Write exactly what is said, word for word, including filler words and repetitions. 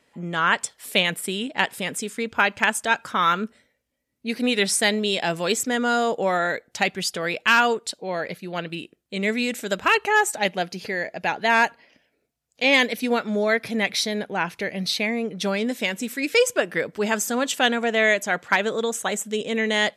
not fancy at fancy free podcast dot com. You can either send me a voice memo or type your story out, or if you want to be interviewed for the podcast, I'd love to hear about that. And if you want more connection, laughter, and sharing, join the Fancy Free Facebook group. We have so much fun over there. It's our private little slice of the internet.